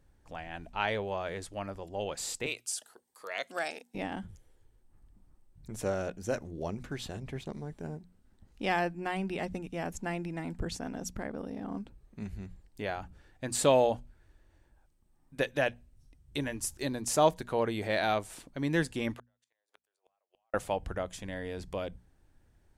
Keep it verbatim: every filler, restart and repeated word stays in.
land. Iowa is one of the lowest states, correct? Right. Yeah. Is that is that one percent or something like that? Yeah, ninety. I think yeah, it's ninety-nine percent is privately owned. Mm-hmm. Yeah, and so that that in in in South Dakota you have. I mean, there's game production, waterfowl production areas, but